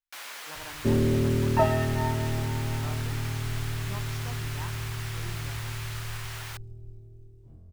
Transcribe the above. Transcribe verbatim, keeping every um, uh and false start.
La grandària no excedirà